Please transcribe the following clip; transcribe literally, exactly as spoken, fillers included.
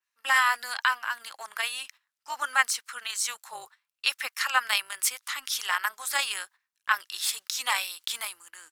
अब्लानो आं आंनि अनगायै गुबुन मानसिफोरनि जिउखौ एफेक्ट खालामनाय मोनसे थांखि लानांगौ जायो, आं एसे गिनाय गिनाय मोनो।